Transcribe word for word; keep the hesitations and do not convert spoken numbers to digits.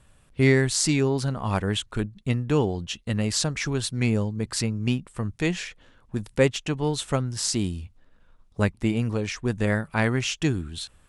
Here seals and otters could indulge in a sumptuous meal, mixing meat from fish with vegetables from the sea, like the English with their Irish stews.